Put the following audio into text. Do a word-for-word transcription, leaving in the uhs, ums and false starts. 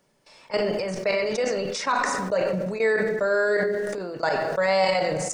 and his bandages, and he chucks like weird bird food, like bread and